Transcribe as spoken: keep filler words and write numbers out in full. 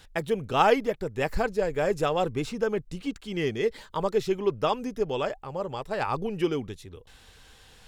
একজন গাইড একটা দেখার জায়গায় যাওয়ার বেশি দামের টিকিট কিনে এনে আমাকে সেগুলোর দাম দিতে বলায় আমার মাথায় আগুন জ্বলে উঠেছিল।